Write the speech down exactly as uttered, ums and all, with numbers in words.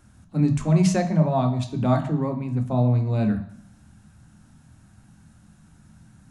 On the twenty-second of August, the doctor wrote me the following letter.